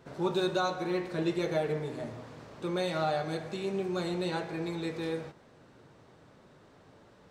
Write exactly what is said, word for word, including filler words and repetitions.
खुद the great खली की अकेडमी है, तो मैं यहाँ आया। मैं तीन महीने यहाँ ट्रेनिंग लेते